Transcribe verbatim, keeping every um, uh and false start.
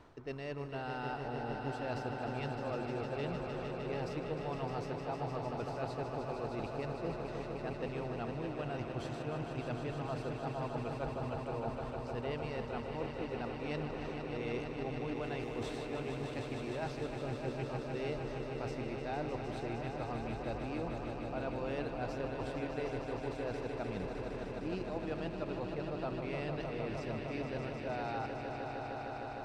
tener una, un curso de acercamiento al videotren, y es así como nos acercamos a conversar, ¿cierto?, con los dirigentes que han tenido una muy buena disposición, y también nos acercamos a conversar con nuestro Seremi de Transporte, que también eh, tuvo muy buena disposición y mucha agilidad, ¿cierto?, en términos de facilitar los procedimientos administrativos para poder hacer posible este curso de acercamiento. Y obviamente recogiendo también el sentir de nuestra